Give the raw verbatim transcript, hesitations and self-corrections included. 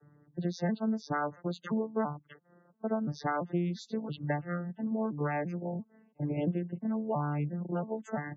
The descent on the south was too abrupt, but on the southeast it was better and more gradual, and ended in a wide, level track.